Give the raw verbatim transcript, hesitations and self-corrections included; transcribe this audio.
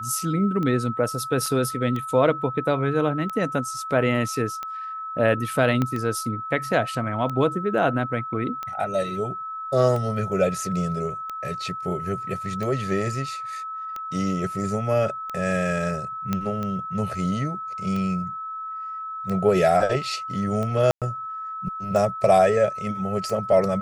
de cilindro mesmo para essas pessoas que vêm de fora, porque talvez elas nem tenham tantas experiências é, diferentes assim. O que é que você acha também? É uma boa atividade, né, para incluir? Cara, eu amo mergulhar de cilindro. É tipo, eu já fiz duas vezes e eu fiz uma é, num, no Rio, em, no Goiás, e uma na praia em Morro de São Paulo, na